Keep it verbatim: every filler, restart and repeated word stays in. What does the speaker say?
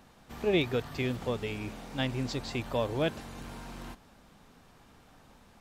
Pretty good tune for the nineteen sixty Corvette.